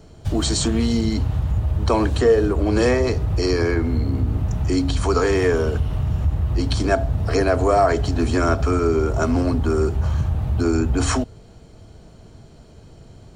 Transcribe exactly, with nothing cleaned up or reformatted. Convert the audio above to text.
Ou c'est celui dans lequel on est et, euh, et qu'il faudrait... Euh, et qui n'a rien à voir et qui devient un peu un monde de, de, de fous.